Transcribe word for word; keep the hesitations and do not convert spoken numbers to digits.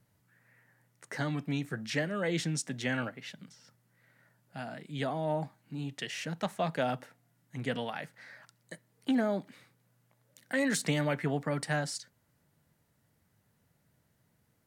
It's come with me for generations to generations. Uh, y'all need to shut the fuck up and get a life. You know, I understand why people protest.